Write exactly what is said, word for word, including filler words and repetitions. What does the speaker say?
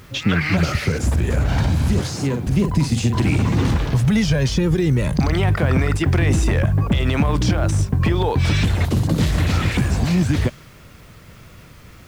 Нашествие. Версия две тысячи три. В ближайшее время. Маниакальная депрессия. Animal Jazz. Пилот. Музыка.